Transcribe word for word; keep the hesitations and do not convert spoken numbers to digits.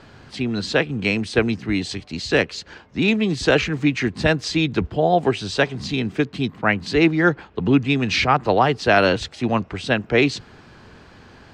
Team in the second game, seventy-three to sixty-six. The evening session featured tenth seed DePaul versus second seed and fifteenth ranked Xavier. The Blue Demons shot the lights out at a sixty-one percent pace.